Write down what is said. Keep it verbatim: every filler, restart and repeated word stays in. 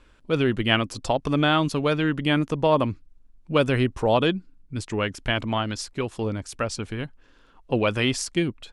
Whether he began at the top of the mounds or whether he began at the bottom, whether he prodded, Mister Wegg's pantomime is skillful and expressive here, or whether he scooped,